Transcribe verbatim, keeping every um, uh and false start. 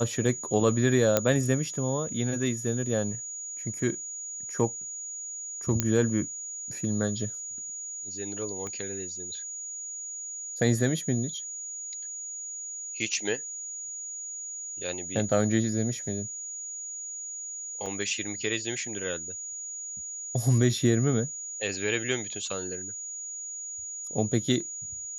Shrek olabilir ya. Ben izlemiştim ama yine de izlenir yani. Çünkü çok çok güzel bir film bence. İzlenir oğlum, on kere de izlenir. Sen izlemiş miydin hiç? Hiç mi? Yani bir Yani daha önce hiç izlemiş miydin? on beş yirmi kere izlemişimdir herhalde. on beş yirmi mi? Ezbere biliyorum bütün sahnelerini. On peki